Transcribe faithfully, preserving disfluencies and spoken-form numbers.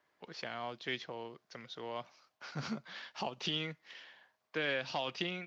我想要追求怎么说，好听，对，好听，